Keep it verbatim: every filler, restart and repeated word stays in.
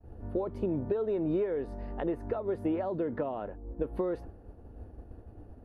fourteen billion years and discovers the Elder God, the first